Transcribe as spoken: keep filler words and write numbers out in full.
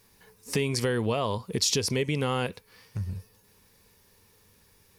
things very well. It's just maybe not, mm-hmm.